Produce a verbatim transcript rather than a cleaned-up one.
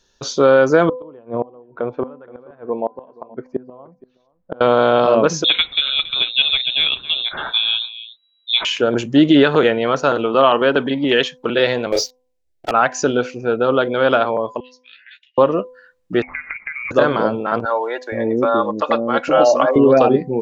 بس آه، زي ما بتقول يعني هو لو كان في بلد أجنبية هيبقى الموضوع أصعب بكتير طبعا. آه اه بس مش مش بيجي ياخد يعني مثلا اللي في الدولة العربية ده بيجي يعيش الكلية هنا بس، على عكس اللي في دولة أجنبية لا هو خلاص بره بيتكلم بالظبط اه. عن عن هويته يعني، فمتفق معاك شوية الصراحة في النقطة دي.